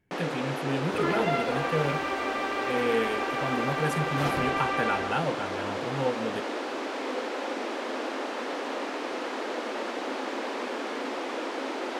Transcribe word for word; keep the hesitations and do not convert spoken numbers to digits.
En fin, influye mucho, claro, porque tienes que ver eh, que cuando uno crece en clima frío, hasta el hablado cambia. Nosotros lo, lo de-